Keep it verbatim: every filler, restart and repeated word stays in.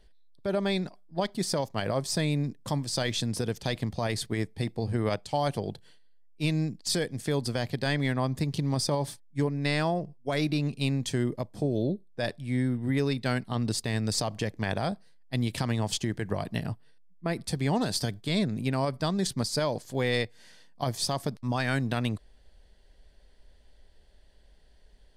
But I mean, like yourself, mate, I've seen conversations that have taken place with people who are titled in certain fields of academia, and I'm thinking to myself, you're now wading into a pool that you really don't understand the subject matter, and you're coming off stupid right now. Mate, to be honest, again, you know, I've done this myself where I've suffered my own dunning.